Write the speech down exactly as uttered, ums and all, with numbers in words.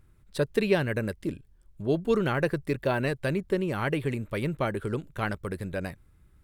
சத்ரியா நடனத்தில் ஒவ்வொரு நாடகத்திற்கான தனித்தனி ஆடைகளின் பயன்பாடுகளும் காணப்படுகின்றன.